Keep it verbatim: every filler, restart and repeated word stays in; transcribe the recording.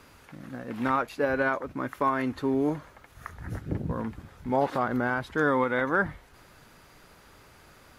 And I had notched that out with my fine tool, or multi-master or whatever.